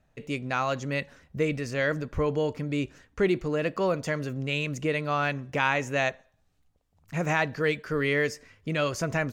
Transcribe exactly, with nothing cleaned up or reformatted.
the acknowledgement they deserve. The Pro Bowl can be pretty political in terms of names getting on guys that have had great careers. You know, sometimes